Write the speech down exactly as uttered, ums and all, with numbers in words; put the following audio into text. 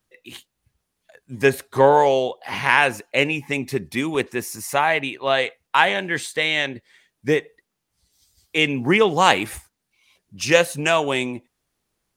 he, this girl has anything to do with this society. Like, I understand that in real life, just knowing